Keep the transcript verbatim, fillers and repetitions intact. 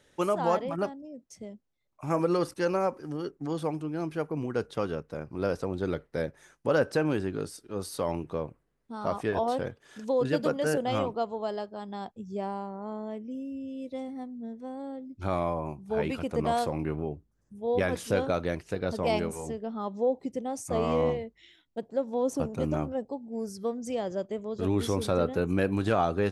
वो ना बहुत सारे मतलब, गाने अच्छे हैं। हाँ मतलब उसके ना आप वो वो सॉन्ग सुन के ना हमसे आपका मूड अच्छा हो जाता है, मतलब ऐसा मुझे लगता है। बहुत अच्छा म्यूजिक है उस, उस सॉन्ग का। हाँ, काफी अच्छा और है। वो मुझे तो तुमने पता है, सुना ही हाँ। होगा वो वाला गाना, या अली रहम वाली। हाँ वो भाई भी खतरनाक कितना, सॉन्ग है वो। वो गैंगस्टर मतलब का गैंगस्टर का सॉन्ग है वो। गैंगस्टर का, हाँ वो कितना सही हाँ है। मतलब वो सुन के तो खतरनाक। मेरे को गूज बम्स ही आ जाते हैं, वो जब भी रूस वूस आ सुनते हैं जाता ना। है, मैं मुझे आ गए